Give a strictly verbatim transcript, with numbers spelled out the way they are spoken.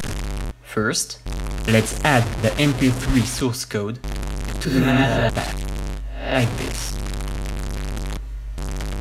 First, let's add the M P three source code to the Math app, like this.